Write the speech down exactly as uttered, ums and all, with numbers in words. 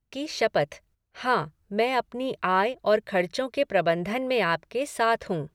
की शपथ, हाँ, मैं अपनी आय और खर्चों के प्रबंधन में आपके साथ हूँ।